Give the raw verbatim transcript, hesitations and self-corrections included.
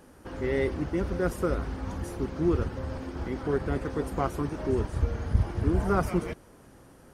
É, e dentro dessa estrutura é importante a participação de todos. Um dos assuntos